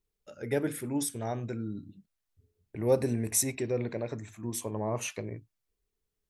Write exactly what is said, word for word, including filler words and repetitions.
جاب الفلوس من عند ال... الواد المكسيكي ده اللي كان اخد الفلوس، ولا معرفش كان ايه.